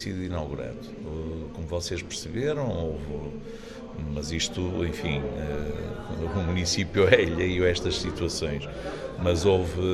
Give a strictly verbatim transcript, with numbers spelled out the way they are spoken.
sido inaugurado. Como vocês perceberam, houve, mas isto, enfim, o município é alheio a estas situações, mas houve